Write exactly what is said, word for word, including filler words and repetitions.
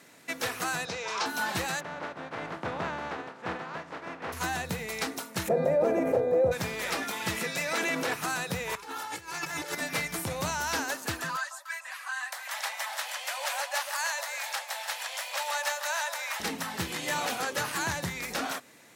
خليوني خليوني خليوني بحالي ابغي سواج انا عجبني حالي لو هذا حالي وانا مالي يا هذا حالي